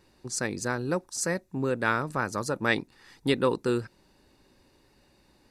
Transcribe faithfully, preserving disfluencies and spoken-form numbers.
xảy ra lốc sét, mưa đá và gió giật mạnh, nhiệt độ từ